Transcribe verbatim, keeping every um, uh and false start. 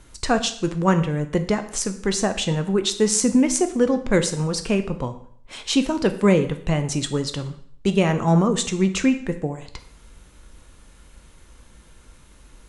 touched with wonder at the depths of perception of which this submissive little person was capable. She felt afraid of Pansy's wisdom, began almost to retreat before it.